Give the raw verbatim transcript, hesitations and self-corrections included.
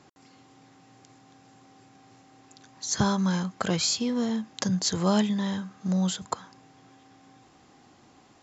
самая красивая танцевальная музыка